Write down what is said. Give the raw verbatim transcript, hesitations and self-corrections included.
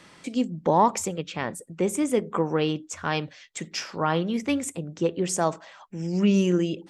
to give boxing a chance. This is a great time to try new things and get yourself really